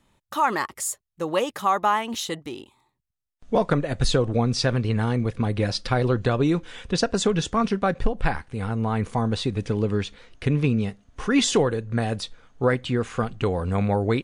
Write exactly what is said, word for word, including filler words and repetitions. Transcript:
CarMax, the way car buying should be. Welcome to episode one seventy-nine with my guest, Tyler W. This episode is sponsored by PillPack, the online pharmacy that delivers convenient, pre-sorted meds right to your front door. No more waiting